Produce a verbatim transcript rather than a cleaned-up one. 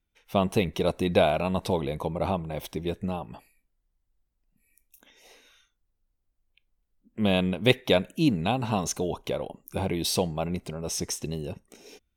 För han tänker att det är där han antagligen kommer att hamna efter Vietnam. Men veckan innan han ska åka då, det här är ju sommaren nittonhundrasextionio,